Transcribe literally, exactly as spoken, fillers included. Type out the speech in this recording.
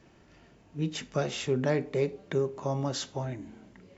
Which bus should I Take to Commerce Point?